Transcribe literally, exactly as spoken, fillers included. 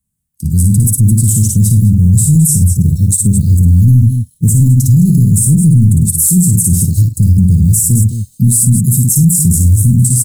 Die gesundheitspolitische Sprecherin Borchert sagte der Augsburger Allgemeinen, bevor man Teile der Bevölkerung durch zusätzliche Abgaben belastet, müssten Effizienzreserven im System